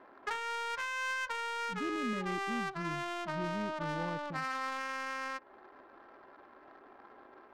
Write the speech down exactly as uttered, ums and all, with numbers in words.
Gịnị mere i ji yiri uwe ọcha?